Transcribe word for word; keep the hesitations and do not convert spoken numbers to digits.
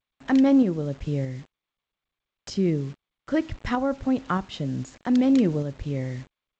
A menu will appear. two. Click PowerPoint Options. A menu will appear.